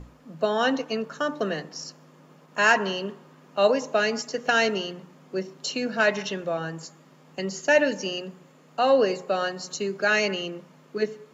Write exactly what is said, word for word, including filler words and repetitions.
Bond in complements. Adenine always binds to thymine with two hydrogen bonds, and cytosine always bonds to guanine with